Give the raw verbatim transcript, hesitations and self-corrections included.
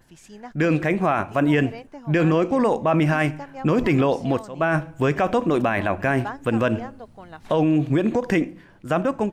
đường Khánh Hòa - Văn Yên, đường nối quốc lộ ba mươi hai, nối tỉnh lộ một sáu ba với cao tốc Nội Bài - Lào Cai, vân vân. Ông Nguyễn Quốc Thịnh, Giám đốc công